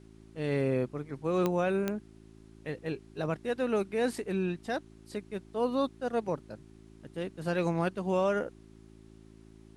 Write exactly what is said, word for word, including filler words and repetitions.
Eh, porque el juego igual, el- el- la partida te bloquea si- el chat, sé que todos te reportan. ¿Cachai? Te sale como este jugador